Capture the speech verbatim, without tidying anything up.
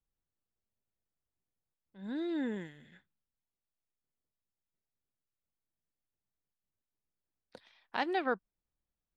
Mm. I've never